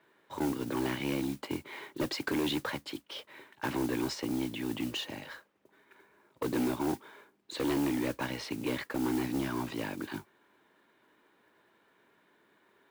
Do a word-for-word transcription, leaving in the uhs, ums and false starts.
prendre dans la réalité la psychologie pratique avant de l'enseigner du haut d'une chaire. Au demeurant, cela ne lui apparaissait guère comme un avenir enviable.